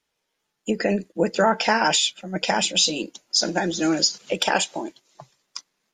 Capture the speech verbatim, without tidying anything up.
You can withdraw cash from a cash receipt, sometimes known as a cash point.